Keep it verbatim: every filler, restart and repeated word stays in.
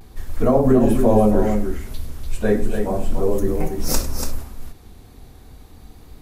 But all bridges fall under state responsibility.